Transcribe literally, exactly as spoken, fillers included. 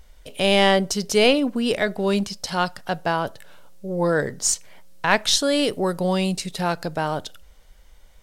And today we are going to talk about words. Actually, we're going to talk about